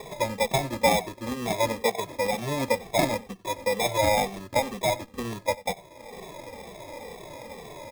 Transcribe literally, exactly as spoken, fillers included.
Nende kandidaadid linnavolikogusse ja muudesse ametitesse lähiajal kandidaadid kinnitatakse.